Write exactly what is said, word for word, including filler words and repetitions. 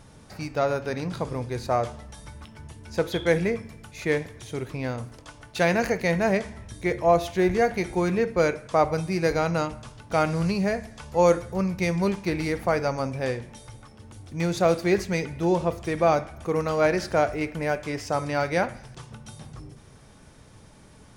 की ताज़ा तरीन खबरों के साथ सबसे पहले शह सुर्खियाँ। चाइना का कहना है कि ऑस्ट्रेलिया के कोयले पर पाबंदी लगाना कानूनी है और उनके मुल्क के लिए फ़ायदेमंद है। न्यू साउथ वेल्स में दो हफ्ते बाद कोरोना वायरस का एक नया केस सामने आ गया।